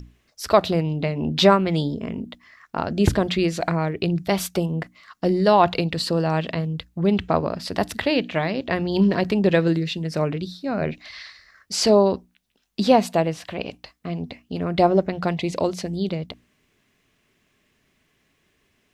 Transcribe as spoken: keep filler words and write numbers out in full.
Scotland and Germany and uh, these countries are investing a lot into solar and wind power. So that's great, right? I mean, I think the revolution is already here. So yes, that is great. And, you know, developing countries also need it.